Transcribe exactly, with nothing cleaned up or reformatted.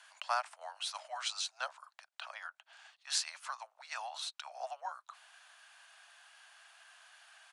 platforms, the horses never get tired. You see, for the wheels do all the work.